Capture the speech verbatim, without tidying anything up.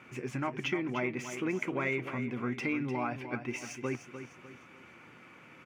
is an opportune way to slink away from the routine life of this sleep